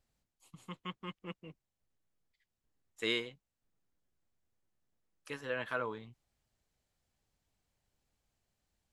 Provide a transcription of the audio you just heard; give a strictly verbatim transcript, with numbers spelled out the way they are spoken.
Sí, ¿qué celebran en Halloween?